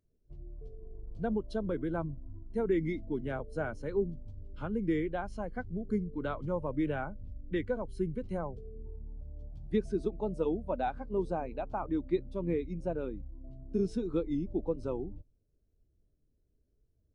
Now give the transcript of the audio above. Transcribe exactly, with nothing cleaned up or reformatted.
Năm một trăm bảy mươi lăm, theo đề nghị của nhà học giả Sái Ung, Hán Linh Đế đã sai khắc ngũ kinh của đạo Nho vào bia đá để các học sinh viết theo. Việc sử dụng con dấu và đá khắc lâu dài đã tạo điều kiện cho nghề in ra đời, từ sự gợi ý của con dấu.